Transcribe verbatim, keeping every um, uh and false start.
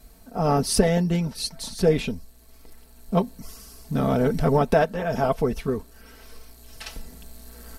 uh, sanding station. Oh, no, I don't. I want that halfway through.